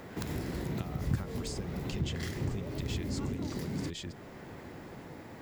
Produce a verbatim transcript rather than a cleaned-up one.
uh, conquest in the kitchen, clean dishes, clean Colin's dishes.